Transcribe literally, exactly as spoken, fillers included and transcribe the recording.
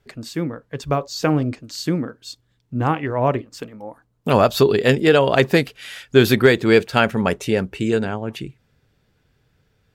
consumer. It's about selling consumers, not your audience anymore. Oh, absolutely. And, you know, I think there's a great, do we have time for my T M P analogy?